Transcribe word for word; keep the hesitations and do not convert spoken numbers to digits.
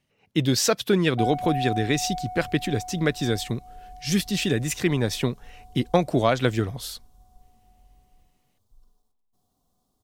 et de s'abstenir de reproduire des récits qui perpétuent la stigmatisation, justifient la discrimination et encouragent la violence.